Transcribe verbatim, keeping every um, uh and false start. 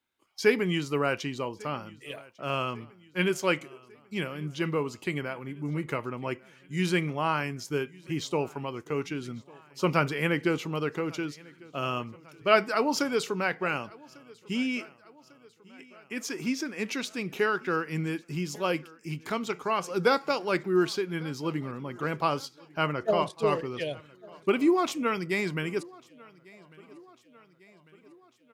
Saban used the rat cheese all the time. Yeah. Um, and it's like, you know, and Jimbo was a king of that when he, when we covered him, like using lines that he stole from other coaches and sometimes anecdotes from other coaches. Um, but I, I will say this for Mack Brown. He, it's, he's an interesting character in that he's like, he comes across, that felt like we were sitting in his living room, like grandpa's having a talk, talk with us. Yeah. But if you watch him during the games, man, he gets